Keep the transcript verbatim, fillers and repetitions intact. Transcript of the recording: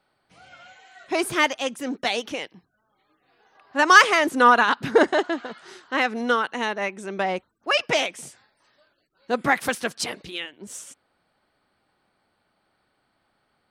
Who's had eggs and bacon? My hand's not up. I have not had eggs and bacon. Weet-Bix, the breakfast of champions.